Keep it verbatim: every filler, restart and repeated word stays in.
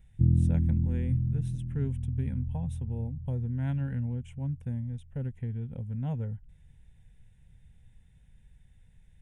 Secondly, this is proved to be impossible by the manner in which one thing is predicated of another.